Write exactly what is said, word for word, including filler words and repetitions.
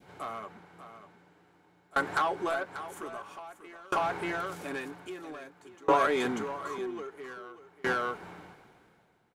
um, um, an outlet for the hot air, hot air and an inlet to draw in cooler air, air